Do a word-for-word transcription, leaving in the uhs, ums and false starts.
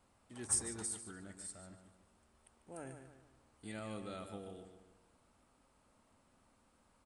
You should save this for next time. Why? You know, the whole